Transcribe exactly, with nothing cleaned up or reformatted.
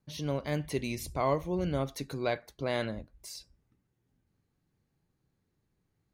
dimensional entities powerful enough to collect planets.